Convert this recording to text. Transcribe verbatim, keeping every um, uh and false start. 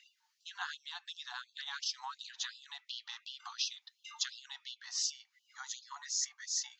این اهمیت بگید اگر شما در جریان بی به بی باشید، جریان بی به سی یا جریان سی به سی،